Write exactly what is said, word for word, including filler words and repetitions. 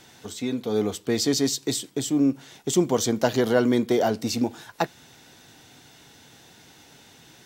por ciento de los peces es, es, es, un, es un porcentaje realmente altísimo.